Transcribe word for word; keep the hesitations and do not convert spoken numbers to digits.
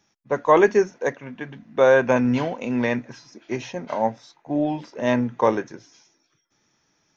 The college is accredited by the New England Association of Schools and Colleges.